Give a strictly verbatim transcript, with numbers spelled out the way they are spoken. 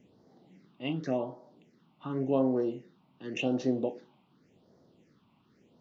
Anchor, Han Guangwei, and Chan Chin Bock.